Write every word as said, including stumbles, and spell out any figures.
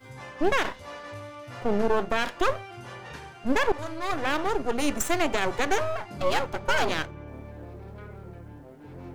Ndar Kuhuro Darton Ndar wonno laamorgo leydi Sénégal gadanno e yalta paña